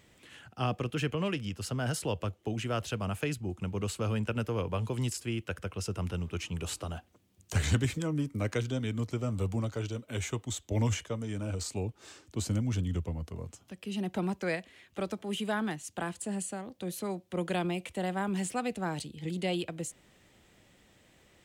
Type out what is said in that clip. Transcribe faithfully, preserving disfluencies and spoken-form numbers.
A protože plno lidí to samé heslo pak používá třeba na Facebook nebo do svého internetového bankovnictví, tak takhle se tam ten útočník dostane. Takže bych měl mít na každém jednotlivém webu, na každém e-shopu s ponožkami jiné heslo. To si nemůže nikdo pamatovat. Taky, že nepamatuje. Proto používáme správce hesel. To jsou programy, které vám hesla vytváří. Hlídají, aby